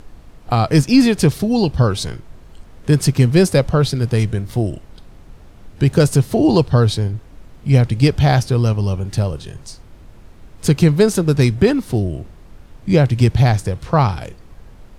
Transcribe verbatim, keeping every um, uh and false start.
Uh, it's easier to fool a person than to convince that person that they've been fooled. Because to fool a person, you have to get past their level of intelligence. To convince them that they've been fooled, you have to get past their pride.